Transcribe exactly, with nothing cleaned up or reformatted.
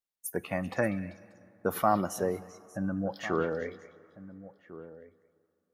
the canteen, the pharmacy, and the mortuary.